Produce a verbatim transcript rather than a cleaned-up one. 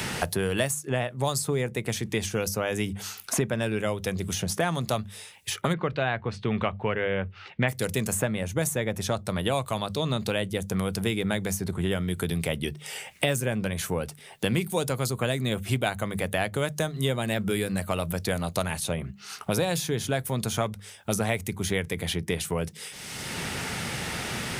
Hát lesz, le, van szó értékesítésről, szóval ez így szépen előre autentikusan ezt elmondtam, és amikor találkoztunk, akkor ö, megtörtént a személyes beszélgetés, adtam egy alkalmat, onnantól egyértelmű volt, a végén megbeszéltük, hogy hogyan működünk együtt. Ez rendben is volt. De mik voltak azok a legnagyobb hibák, amiket elkövettem? Nyilván ebből jönnek alapvetően a tanácsaim. Az első és legfontosabb az a hektikus értékesítés volt.